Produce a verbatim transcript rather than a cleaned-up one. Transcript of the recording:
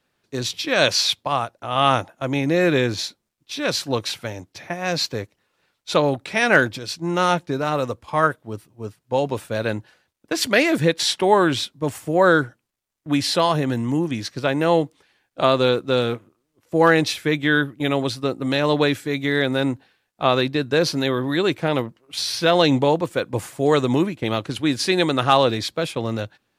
is just spot on. I mean, it is just looks fantastic. So Kenner just knocked it out of the park with, with Boba Fett. And this may have hit stores before we saw him in movies, because I know uh, the the four-inch figure, you know, was the, the mail-away figure, and then uh, they did this, and they were really kind of selling Boba Fett before the movie came out, because we had seen him in the holiday special in the